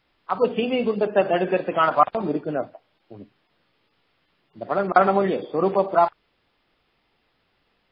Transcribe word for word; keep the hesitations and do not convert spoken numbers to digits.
அப்போ சீவை குண்டத்தை தடுக்கிறதுக்கான பாடம் இருக்குன்னு அர்த்தம். இந்த பலன் மரணமொழிய சொரூப பிராப்தி